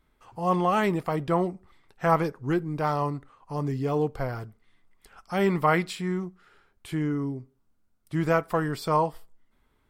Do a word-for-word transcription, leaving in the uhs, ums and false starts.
online if I don't have it written down on the yellow pad. I invite you to do that for yourself.